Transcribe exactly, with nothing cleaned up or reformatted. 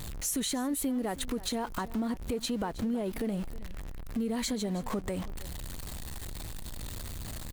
सुशांत सिंग राजपूतच्या आत्महत्येची बातमी ऐकणे निराशाजनक होते.